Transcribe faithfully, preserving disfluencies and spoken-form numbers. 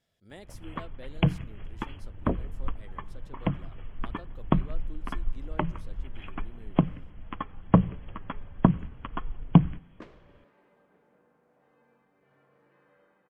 Maxvida balanced nutrition supplement for एडल्ट्साचे बदला म्हाका कपिवा तुलसी गिलोय ज्यूसाची delivery मेळ्ळी.